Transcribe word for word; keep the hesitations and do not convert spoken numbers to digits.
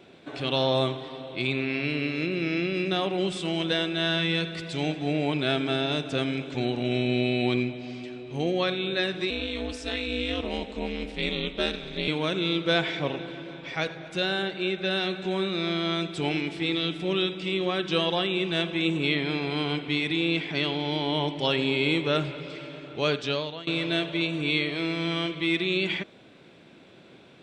إن رسلنا يكتبون ما تمكرون هو الذي يسيركم في البر والبحر حتى إذا كنتم في الفلك وجرين بهم بريح طيبة وجرين بهم بريح